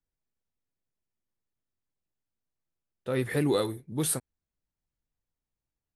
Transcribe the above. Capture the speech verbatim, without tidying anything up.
طيب حلو قوي. بص